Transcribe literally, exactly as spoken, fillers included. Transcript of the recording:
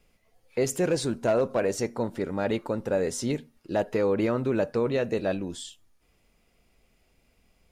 Este resultado parece confirmar y contradecir la teoría ondulatoria de la luz.